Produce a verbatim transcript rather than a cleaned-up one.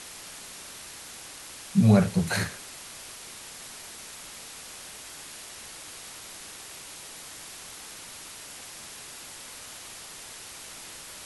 Muerto.